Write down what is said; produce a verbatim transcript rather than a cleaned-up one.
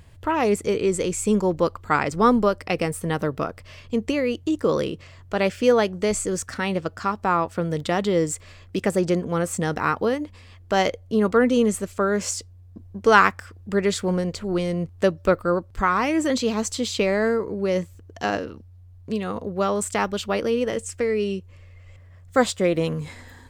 prize, it is a single book prize, one book against another book, in theory equally. But I feel like this was kind of a cop-out from the judges because they didn't want to snub Atwood. But, you know, Bernardine is the first Black British woman to win the Booker Prize, and she has to share with a, you know, well-established white lady. That's very frustrating